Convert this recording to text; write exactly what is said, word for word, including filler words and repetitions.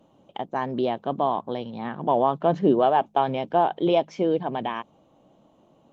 อาจารย์เบียร์ก็บอกอะไรเงี้ยเขาบอกว่าก็ถือว่าแบบตอนเนี้ยก็เรียกชื่อธรรมดา